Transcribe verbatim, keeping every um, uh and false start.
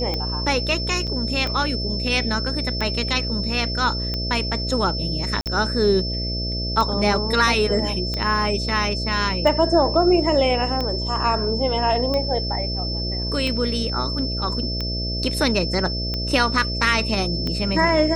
ไหนล่ะคะไปใกล้ๆกรุงเทพอ้ออยู่กรุงเทพเนาะก็คือจะไปใกล้ๆกรุงเทพก็ไปประจวบอย่างเงี้ยค่ะก็คือออกแนวใกล้เลยใช่ใช่ใช่แต่ประจวบก็มีทะเลนะคะเหมือนชะอำใช่ไหมคะอันนี้ไม่เคยไปแถวนั้นเลยกุยบุรีอ๋อคุณอ๋อคุณกิฟส่วนใหญ่จะแบบเที่ยวภาคใต้แทนอย่างนี้ใช่ไหมคะใช่